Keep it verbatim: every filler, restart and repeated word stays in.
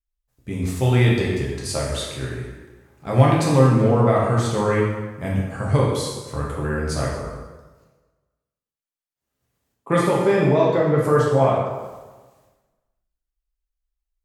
being fully addicted to cybersecurity. I wanted to learn more about her story and her hopes for a career in cyber. Crystal Finn, welcome to First Watt.